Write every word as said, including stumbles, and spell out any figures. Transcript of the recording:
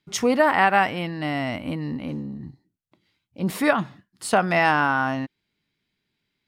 Twitter er der en, en, en, en fyr, som er